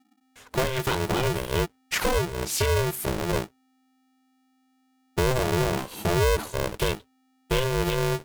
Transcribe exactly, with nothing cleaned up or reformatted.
规范管理，创新服务。